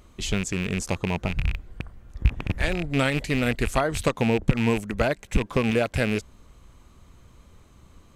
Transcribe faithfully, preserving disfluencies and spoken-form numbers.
in, in Stockholm Open. And nineteen ninety-five Stockholm Open moved back to Kungliga Tennis